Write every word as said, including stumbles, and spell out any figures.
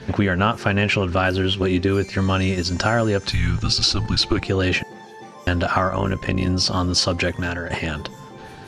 We are not financial advisors. What you do with your money is entirely up to you. This is simply speculation and our own opinions on the subject matter at hand.